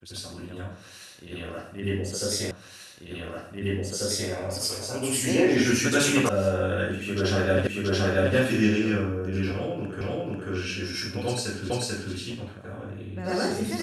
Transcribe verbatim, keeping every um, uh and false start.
Je sens bien. Et voilà. Mais bon, ça c'est. Et voilà. Mais bon, ça c'est un autre sujet. Et je suis passionné par. Euh, et puis bah, j'arrive à, puis, bah, j'arrive à bien fédérer euh, les gens. Donc, euh, donc euh, je, je suis content de cette, de cette équipe en tout cas. Et, bah ouais, c'est